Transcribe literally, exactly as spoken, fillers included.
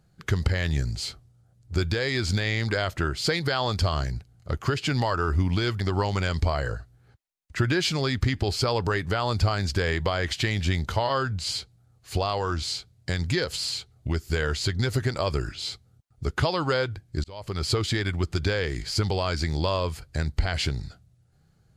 companions. The day is named after Saint Valentine, a Christian martyr who lived in the Roman Empire. Traditionally, people celebrate Valentine's Day by exchanging cards, flowers, and gifts with their significant others. The color red is often associated with the day, symbolizing love and passion.